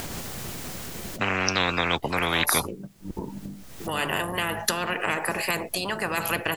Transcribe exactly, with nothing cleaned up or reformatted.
Mm, No, no lo, no lo ubico. Sí. Bueno, es un actor acá argentino que va a representar